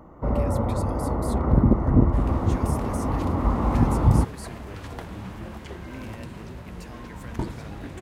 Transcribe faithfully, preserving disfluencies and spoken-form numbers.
Podcast, which is also super important. Just listening, that's also super important. And telling your friends about it.